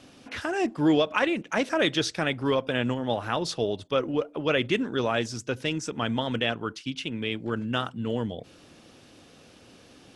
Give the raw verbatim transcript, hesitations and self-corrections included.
kind of grew up, I didn't, I thought I just kind of grew up in a normal household, but what, what I didn't realize is the things that my mom and dad were teaching me were not normal.